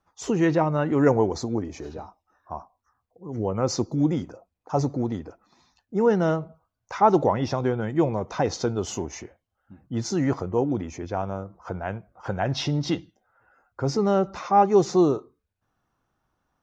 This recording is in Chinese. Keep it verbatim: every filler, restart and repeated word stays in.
数学家呢又认为我是物理学家啊，我呢是孤立的，他是孤立的，因为呢他的广义相对论用了太深的数学，以至于很多物理学家呢很难很难亲近。可是呢他又是